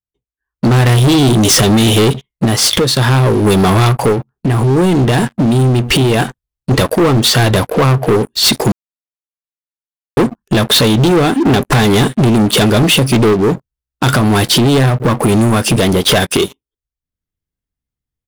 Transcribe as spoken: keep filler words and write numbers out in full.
Mara hii nisamehe na sitosahau wema wako, na huenda mimi pia nitakuwa msaada kwako siku. La kusaidiwa na panya nilimchangamsha kidogo, akamwachilia kwa kuinua kiganja chake.